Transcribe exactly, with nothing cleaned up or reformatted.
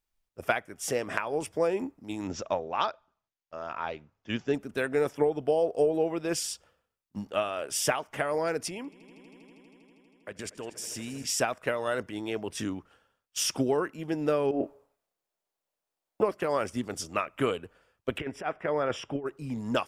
The fact that Sam Howell's playing means a lot. Uh, I do think that they're going to throw the ball all over this uh, South Carolina team. I just don't see South Carolina being able to score, even though North Carolina's defense is not good. But can South Carolina score enough